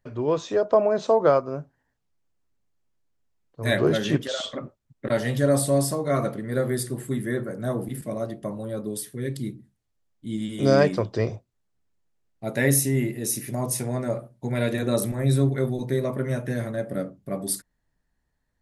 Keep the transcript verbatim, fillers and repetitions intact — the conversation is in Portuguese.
Doce e a pamonha salgada, né? Então, É, dois pra gente era, tipos. pra, pra gente era só a salgada. A primeira vez que eu fui ver, né, ouvi falar de pamonha doce foi aqui. Né, então E tem. até esse, esse final de semana, como era Dia das Mães, eu, eu voltei lá para minha terra, né, para para buscar.